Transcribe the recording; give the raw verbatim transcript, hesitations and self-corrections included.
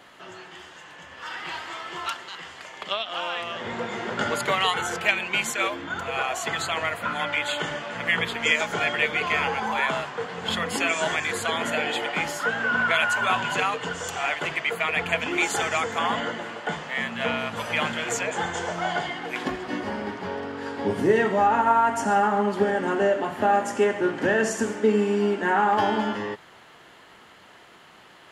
Uh-oh. What's going on? This is Kevin Miso, uh, singer-songwriter from Long Beach. I'm here in Mission Viejo for Labor Day weekend. I'm going to play a short set of all my new songs that I just released. I've got two albums out. Uh, everything can be found at kevin miso dot com. And uh, hope you all enjoy the set. Well, there are times when I let my thoughts get the best of me now.